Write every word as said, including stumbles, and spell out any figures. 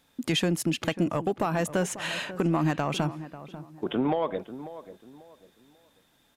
Die schönsten Strecken Europa heißt das. Guten Morgen, Herr Dauscher. Guten Morgen.